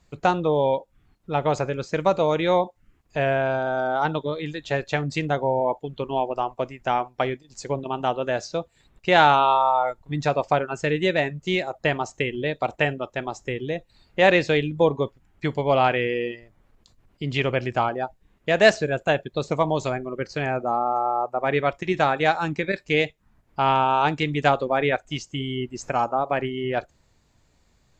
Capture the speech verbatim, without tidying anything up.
sfruttando la cosa dell'osservatorio, eh, hanno co- il- c'è c'è un sindaco appunto nuovo da un po' di, da un paio di, il secondo mandato adesso, che ha cominciato a fare una serie di eventi a tema stelle, partendo a tema stelle, e ha reso il borgo più popolare in giro per l'Italia. E adesso in realtà è piuttosto famoso, vengono persone da, da varie parti d'Italia, anche perché ha anche invitato vari artisti di strada, vari artisti